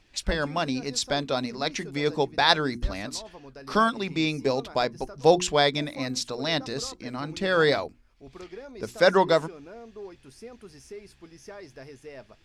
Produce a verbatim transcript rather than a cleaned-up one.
taxpayer money it's spent on electric vehicle battery plants currently being built by Volkswagen and Stellantis in Ontario. The federal government